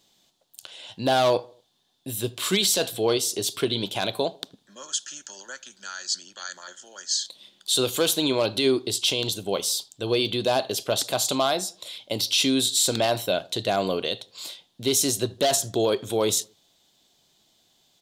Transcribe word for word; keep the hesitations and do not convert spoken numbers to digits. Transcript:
Now, the preset voice is pretty mechanical. Most people recognize me by my voice. So the first thing you want to do is change the voice. The way you do that is press Customize and choose Samantha to download it. This is the best boy voice